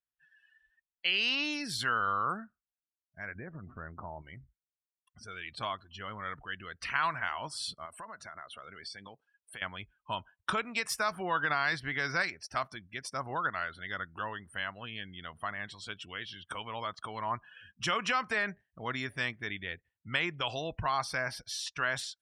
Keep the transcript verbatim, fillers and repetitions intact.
Azer had a different friend call me. Said that he talked to Joey, wanted to upgrade to a townhouse, uh, from a townhouse rather, to a single family home. Couldn't get stuff organized because, hey, it's tough to get stuff organized when you got a growing family and, you know, financial situations, COVID, all that's going on. Joe jumped in, and what do you think that he did? Made the whole process stress